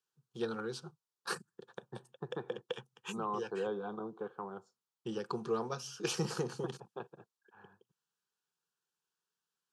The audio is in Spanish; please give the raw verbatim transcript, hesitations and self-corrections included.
¿Y ya no regreso? No, ya. Sería ya nunca, jamás. ¿Y ya compro ambas?